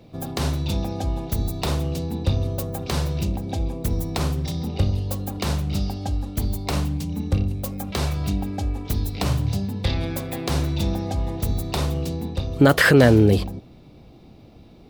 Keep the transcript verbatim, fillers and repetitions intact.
Натхненний.